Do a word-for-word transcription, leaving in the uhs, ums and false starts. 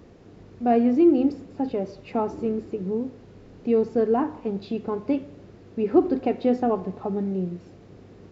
by using names such as Choor Singh Sidhu Teo Ser Luck and Chee Kong Tet we hope to capture some of the common names